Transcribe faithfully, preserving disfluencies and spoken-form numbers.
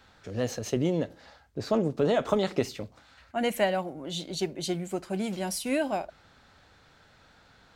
Je laisse à Céline le soin de vous poser la première question. En effet, alors j'ai, j'ai lu votre livre, bien sûr.